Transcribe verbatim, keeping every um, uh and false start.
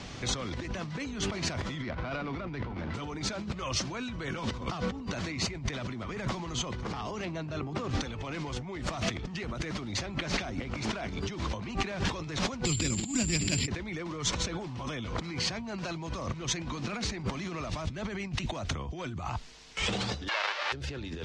sol, de tan bellos paisajes y viajar a lo grande con el nuevo Nissan nos vuelve locos. Apúntate y siente la primavera como nosotros. Ahora en Andalmotor te lo ponemos muy fácil. Llévate tu Nissan Qashqai, X-Trail, Juke o Micra con descuentos de locura de hasta siete mil euros según modelo. Nissan Andalmotor. Nos encontrarás en Polígono La Paz, nave veinticuatro, Huelva. La residencia líder